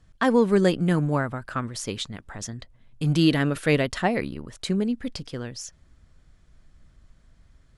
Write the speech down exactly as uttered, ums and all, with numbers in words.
I will relate no more of our conversation at present. Indeed, I'm afraid I tire you with too many particulars.